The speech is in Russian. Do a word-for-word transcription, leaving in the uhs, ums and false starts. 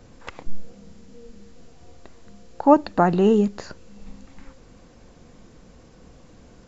кот болеет.